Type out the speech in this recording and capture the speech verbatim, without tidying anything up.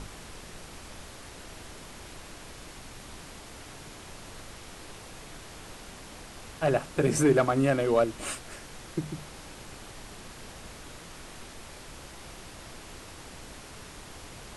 A las tres de la mañana igual.